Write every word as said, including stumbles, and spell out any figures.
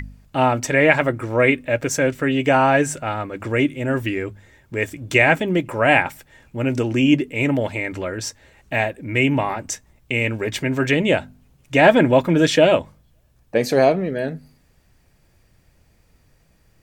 Um, today I have a great episode for you guys, um, a great interview with Gavin McGrath, one of the lead animal handlers at Maymont in Richmond, Virginia. Gavin, welcome to the show. Thanks for having me, man.